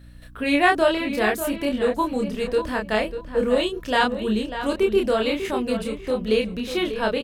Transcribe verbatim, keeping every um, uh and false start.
ক্রীড়া দলের জার্সিতে লোগো মুদ্রিত থাকায় রোয়িং ক্লাবগুলি প্রতিটি দলের সঙ্গে যুক্ত ব্লেড বিশেষভাবে